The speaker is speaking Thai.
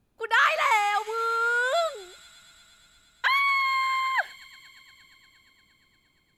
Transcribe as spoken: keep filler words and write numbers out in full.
กูได้แล้วมึง